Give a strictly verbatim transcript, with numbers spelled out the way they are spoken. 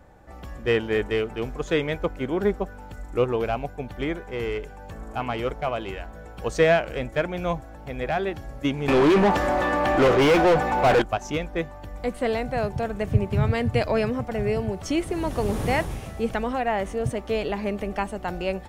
de, de, de, de un procedimiento quirúrgico los logramos cumplir eh, a mayor cabalidad. O sea, en términos generales, disminuimos los riesgos para el paciente. Excelente, doctor. Definitivamente hoy hemos aprendido muchísimo con usted y estamos agradecidos. Sé que la gente en casa también